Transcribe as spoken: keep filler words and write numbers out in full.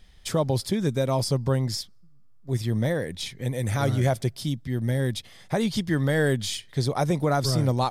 troubles too that that also brings with your marriage and, and how right. you have to keep your marriage. How do you keep your marriage? Because I think what I've right. seen a lot